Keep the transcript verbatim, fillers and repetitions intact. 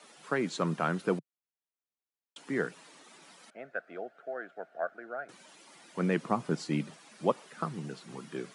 afraid sometimes that Spirit, and that the old Tories were partly right when they prophesied what communism would do.